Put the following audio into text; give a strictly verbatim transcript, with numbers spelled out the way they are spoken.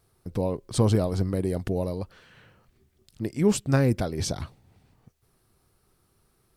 tuolla sosiaalisen median puolella, niin just näitä lisää.